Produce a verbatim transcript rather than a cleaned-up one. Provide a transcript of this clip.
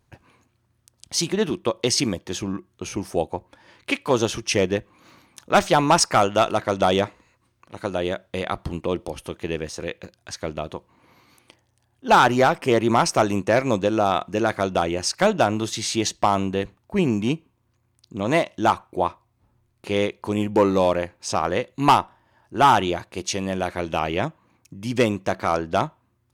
Si chiude tutto e si mette sul, sul fuoco. Che cosa succede? La fiamma scalda la caldaia. La caldaia è appunto il posto che deve essere scaldato. L'aria che è rimasta all'interno della, della caldaia, scaldandosi, si espande. Quindi non è l'acqua che con il bollore sale, ma l'aria che c'è nella caldaia diventa calda